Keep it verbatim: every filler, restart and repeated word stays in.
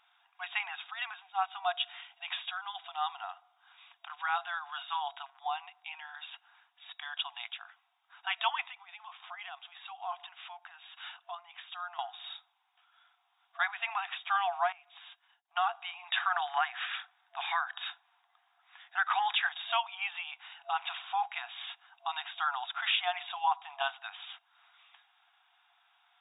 By saying this, freedom is not so much an external phenomena, but rather a result of one inner spiritual nature. Like, don't we think we think about freedoms, we so often focus on the externals, right? We think about external rights, not the internal life, the heart. In our culture, it's so easy um, to focus on externals. Christianity so often does this.